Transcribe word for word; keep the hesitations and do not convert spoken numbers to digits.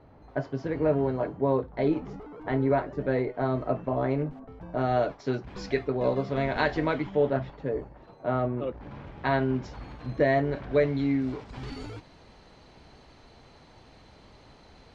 a specific level in like World eight, and you activate um, a vine uh, to skip the world or something. Actually, it might be four dash two. Um, okay. And then when you